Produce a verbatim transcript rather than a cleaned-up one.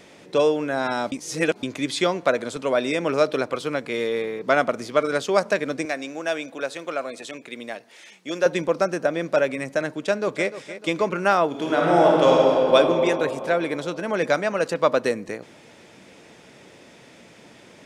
Toda una cero inscripción para que nosotros validemos los datos de las personas que van a participar de la subasta, que no tengan ninguna vinculación con la organización criminal. Y un dato importante también para quienes están escuchando, que quien compre un auto, una moto o algún bien registrable que nosotros tenemos, le cambiamos la chapa patente.